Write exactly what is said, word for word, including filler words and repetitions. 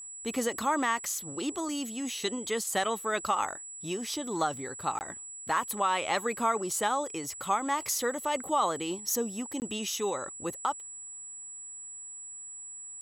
Because at CarMax, we believe you shouldn't just settle for a car. You should love your car. That's why every car we sell is CarMax certified quality, so you can be sure with up